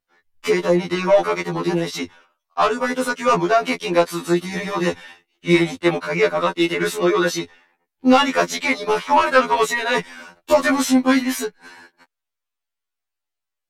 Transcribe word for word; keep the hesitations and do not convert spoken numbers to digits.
携帯に電話をかけても出ないし、アルバイト先は無断欠勤が続いているようで、家に行っても鍵がかかっていて留守のようだし、何か事件に巻き込まれたのかもしれない。とても心配です。